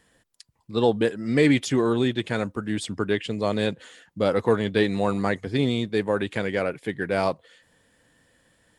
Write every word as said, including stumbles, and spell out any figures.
A little bit, maybe too early to kind of produce some predictions on it, but according to Dayton Moore and Mike Matheny, they've already kind of got it figured out.